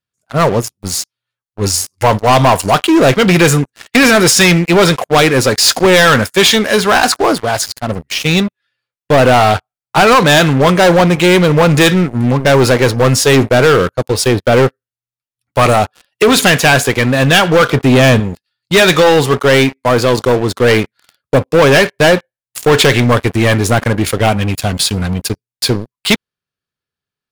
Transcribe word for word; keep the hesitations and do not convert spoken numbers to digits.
I don't know, was was was Varlamov lucky? Like maybe he doesn't he doesn't have the same. He wasn't quite as like square and efficient as Rask was. Rask is kind of a machine, but uh, I don't know, man. One guy won the game and one didn't. And one guy was, I guess, one save better or a couple of saves better. But uh, it was fantastic, and and that work at the end. Yeah, the goals were great. Barzal's goal was great, but boy, that that forechecking work at the end is not going to be forgotten anytime soon. I mean, to to keep